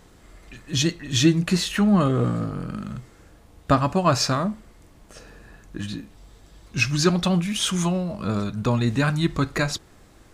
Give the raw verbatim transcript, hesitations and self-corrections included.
J'ai j'ai une question, heu, par rapport à ça. J'ai je vous ai entendu souvent, heu, dans les derniers podcasts